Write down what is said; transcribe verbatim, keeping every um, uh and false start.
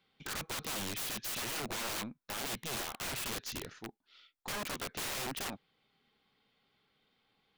科布蒂尼是前任国王达里蒂亚二世的姐夫，公主的第二任丈夫。